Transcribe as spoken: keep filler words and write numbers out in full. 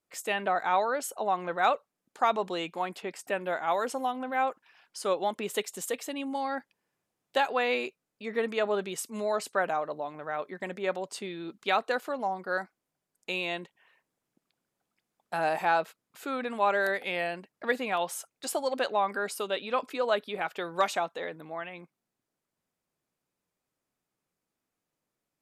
extend our hours along the route, probably going to extend our hours along the route, so it won't be six to six anymore. That way, you're going to be able to be more spread out along the route. You're going to be able to be out there for longer and uh, have food and water and everything else just a little bit longer so that you don't feel like you have to rush out there in the morning.